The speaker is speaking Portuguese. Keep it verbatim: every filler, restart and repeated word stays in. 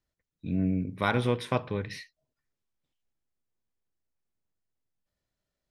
em vários outros fatores.